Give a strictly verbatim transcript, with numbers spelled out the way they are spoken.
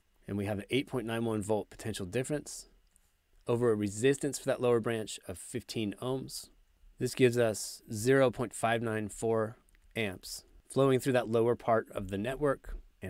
And we have an eight point nine one volt potential difference over a resistance for that lower branch of fifteen ohms. This gives us zero point five nine four amps flowing through that lower part of the network.